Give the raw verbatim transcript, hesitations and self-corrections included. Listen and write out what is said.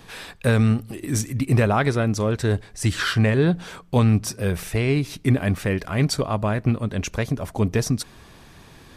ähm, in der Lage sein sollte, sich schnell und äh, fähig in ein Feld einzuarbeiten und entsprechend aufgrund dessen